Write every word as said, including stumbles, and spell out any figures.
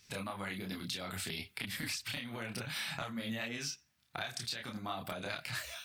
they're not very good with geography. Can you explain where the Armenia is? I have to check on the map. I